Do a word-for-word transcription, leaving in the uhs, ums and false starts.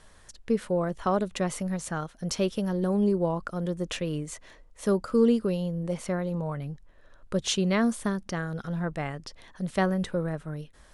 before thought of dressing herself and taking a lonely walk under the trees, so coolly green this early morning, but she now sat down on her bed and fell into a reverie.